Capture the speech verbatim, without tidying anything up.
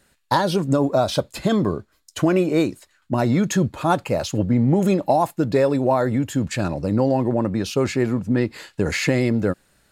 As of no, uh, September twenty-eighth, my YouTube podcast will be moving off the Daily Wire YouTube channel. They no longer want to be associated with me. They're ashamed. They're